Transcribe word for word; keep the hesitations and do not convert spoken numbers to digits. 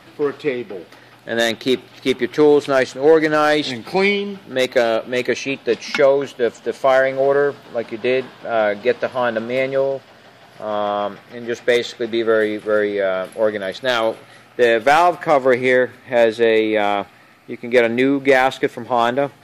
for a table. And then keep keep your tools nice and organized and clean. Make a make a sheet that shows the the firing order like you did. Uh, get the Honda manual, um, and just basically be very very uh, organized. Now the valve cover here has a. Uh, you can get a new gasket from Honda.